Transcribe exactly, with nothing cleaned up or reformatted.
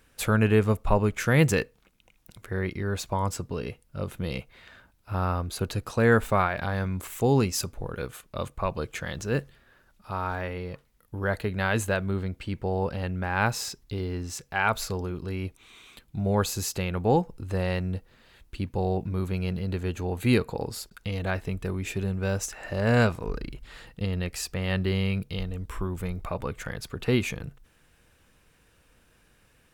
alternative of public transit. Very irresponsibly of me. Um, so to clarify, I am fully supportive of public transit. I recognize that moving people en masse is absolutely more sustainable than people moving in individual vehicles. And I think that we should invest heavily in expanding and improving public transportation.